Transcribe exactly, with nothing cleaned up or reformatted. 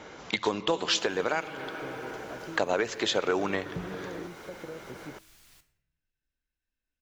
y con todos celebrar cada vez que se reúne